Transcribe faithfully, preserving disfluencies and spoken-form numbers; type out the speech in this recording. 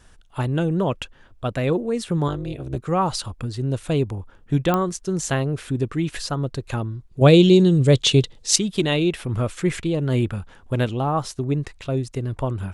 I know not, but they always remind me of the grasshoppers in the fable, who danced and sang through the brief summer to come, wailing and wretched, seeking aid from her thriftier neighbour, when at last the winter closed in upon her.